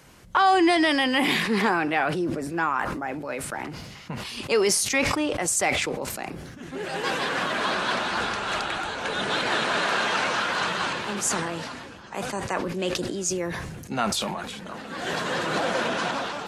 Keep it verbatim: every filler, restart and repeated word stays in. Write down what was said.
Oh, no, no, no, no, no, no, he was not my boyfriend. It was strictly a sexual thing. I'm sorry. I thought that would make it easier. Not so much, no.